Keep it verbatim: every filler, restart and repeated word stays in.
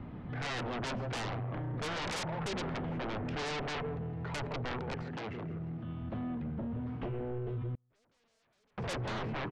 Paradise Star. They are offered an enjoyable, comfortable excursion.